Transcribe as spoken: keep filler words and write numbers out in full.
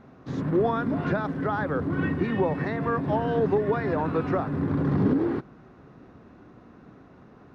One tough driver. He will hammer all the way on the truck.